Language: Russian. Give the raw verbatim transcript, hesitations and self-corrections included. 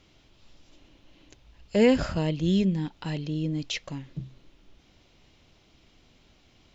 эх алина алиночка